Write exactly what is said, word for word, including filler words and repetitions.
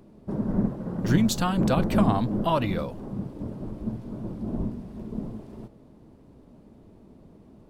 Dreamstime dot com audio.